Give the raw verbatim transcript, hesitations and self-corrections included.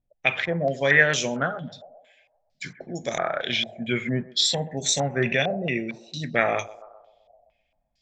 Après mon voyage en Inde, du coup, bah, je suis devenu cent pour cent vegan et aussi, bah,